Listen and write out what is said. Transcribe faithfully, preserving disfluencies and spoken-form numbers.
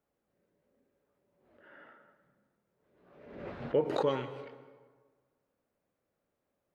Popcorn.